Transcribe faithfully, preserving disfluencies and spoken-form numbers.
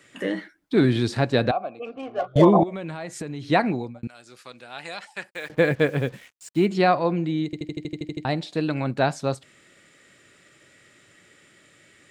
Du, das hat ja dabei nichts. New Woman heißt ja nicht Young Woman, also von daher. Es geht ja um die Einstellung und das, was